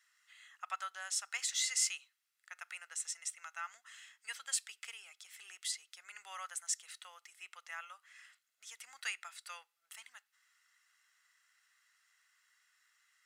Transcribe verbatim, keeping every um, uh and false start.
Απαντώντας απέσιος είσαι εσύ, καταπίνοντας τα συναισθήματά μου, νιώθοντας πικρία και θλίψη και μην μπορώντας να σκεφτώ οτιδήποτε άλλο. Γιατί μου το είπα αυτό, δεν είμαι...